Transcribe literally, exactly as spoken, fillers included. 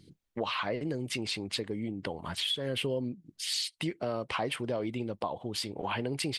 我还能进行这个运动吗？虽然说呃排除掉一定的保护性，我还能进